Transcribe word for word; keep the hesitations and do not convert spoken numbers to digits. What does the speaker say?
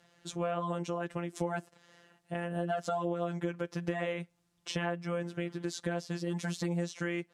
as well on July twenty-fourth. And, and that's all well and good, but today Chad joins me to discuss his interesting history